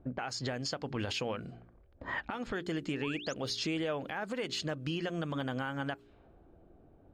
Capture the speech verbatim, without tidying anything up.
taas dyan sa populasyon. Ang fertility rate ng Australia ang average na bilang ng mga nanganganak